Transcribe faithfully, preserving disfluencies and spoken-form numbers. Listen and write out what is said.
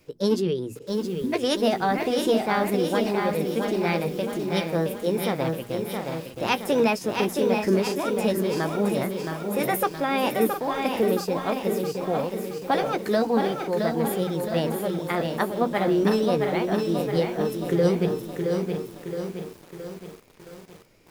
Injuries. Injuries. There are thirteen thousand one hundred fifty-nine affected vehicles in South Africa. The Acting National Consumer Commissioner, Tessie Mabona, says the supplier informed the Commission of this recall following a global recall by Mercedes-Benz of about a million right, of these vehicles globally. globally, globally, globally.